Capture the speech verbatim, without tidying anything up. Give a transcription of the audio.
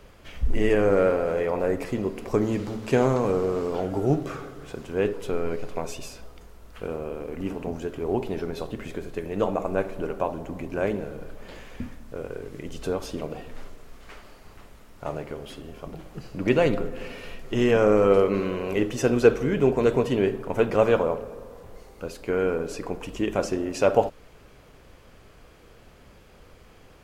Et, euh, et on a écrit notre premier bouquin euh, en groupe, ça devait être euh, quatre-vingt-six. Euh, livre dont vous êtes le héros, qui n'est jamais sorti puisque c'était une énorme arnaque de la part de Doug Edline, euh, euh, éditeur s'il en est. Arnaqueur aussi, enfin bon, Doug Edline quoi. Et, euh, et puis ça nous a plu, donc on a continué. En fait, grave erreur. Parce que c'est compliqué, enfin c'est, ça apporte